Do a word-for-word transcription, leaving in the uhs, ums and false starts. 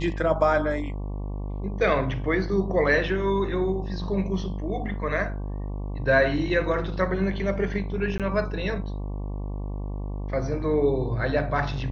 de trabalho aí? Então, depois do colégio eu, eu fiz o concurso público, né? E daí agora eu tô trabalhando aqui na prefeitura de Nova Trento, fazendo ali a parte de